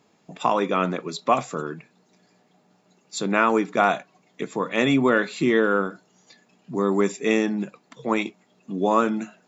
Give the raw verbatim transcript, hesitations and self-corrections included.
polygon that was buffered. So now we've got, if we're anywhere here, we're within zero point one